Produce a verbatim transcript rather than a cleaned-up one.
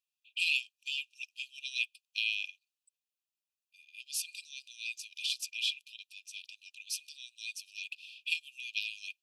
Uh, but what they would have, like, uh, it was something along the lines of, I should, I should have pulled up the exact email, but it was something along the lines of, like, hey, we really value, like,